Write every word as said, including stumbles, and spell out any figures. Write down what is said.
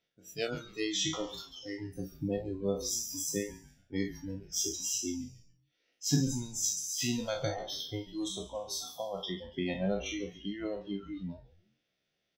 The seventh day she contemplated of many words to say with many citizens. Citizens cinema perhaps being used upon authority and the analogy of hero and heroine.